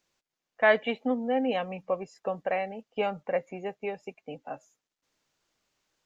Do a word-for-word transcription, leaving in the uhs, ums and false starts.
Kaj ĝis nun neniam mi povis kompreni, kion precize tio signifas.